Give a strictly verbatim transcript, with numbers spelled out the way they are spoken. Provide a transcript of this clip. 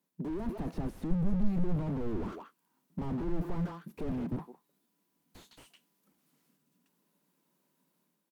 bụ ya kachasị ugwu niile nọ n'ụwa ma bụrụkwa nke mbụ.